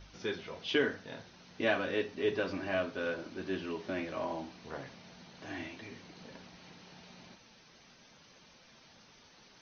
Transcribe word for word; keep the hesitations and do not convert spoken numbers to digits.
Digital. Sure. Yeah. Yeah, but it, it doesn't have the, the digital thing at all. Right. Dang, dude.